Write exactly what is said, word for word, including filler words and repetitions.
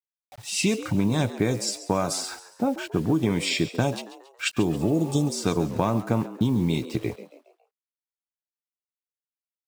Сирк меня опять спас, так что будем считать, что в орден с Арубанком и метили.